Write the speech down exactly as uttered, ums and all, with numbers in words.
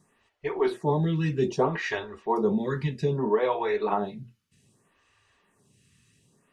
It was formerly the junction for the Morganton railway line.